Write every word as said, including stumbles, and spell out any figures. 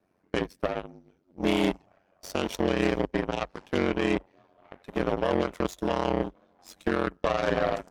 based on need. Essentially, it'll be an opportunity to get a low-interest loan secured by uh,